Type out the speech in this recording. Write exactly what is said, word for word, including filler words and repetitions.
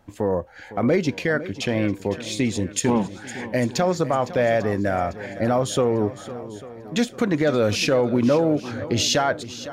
for a major character change for season two, and tell us about that, and uh, and also just putting together a show. We know it's shot